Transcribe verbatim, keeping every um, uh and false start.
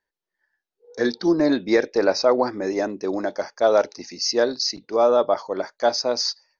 El túnel vierte las aguas mediante una cascada artificial situada bajo las casas